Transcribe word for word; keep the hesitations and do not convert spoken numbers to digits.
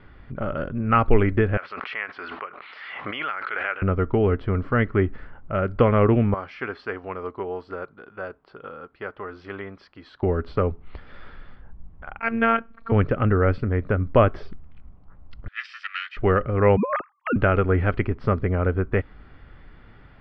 uh, Napoli did have some chances, but Milan could have had another goal or two, and frankly, uh, Donnarumma should have saved one of the goals that that uh, Piotr Zielinski scored. So I'm not going to underestimate them, but this is a match where Roma undoubtedly have to get something out of it. They